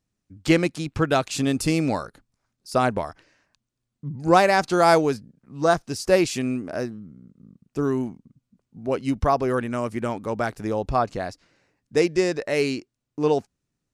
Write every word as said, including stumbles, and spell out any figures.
gimmicky production and teamwork. Sidebar. Right after I was left the station uh, through what you probably already know if you don't go back to the old podcast, they did a little